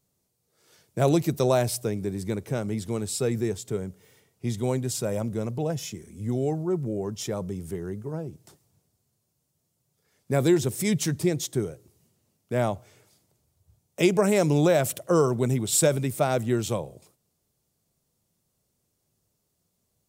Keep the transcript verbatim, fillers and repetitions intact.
Now look at the last thing that he's going to come. He's going to say this to him. He's going to say, I'm going to bless you. Your reward shall be very great. Now there's a future tense to it. Now, Abraham left Ur when he was seventy-five years old.